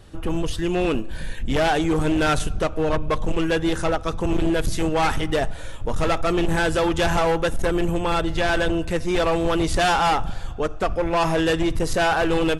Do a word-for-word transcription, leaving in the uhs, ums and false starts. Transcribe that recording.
أنتم مسلمون يا أيها الناس اتقوا ربكم الذي خلقكم من نفس واحدة وخلق منها زوجها وبث منهما رجالا كثيرا ونساء واتقوا الله الذي تساءلون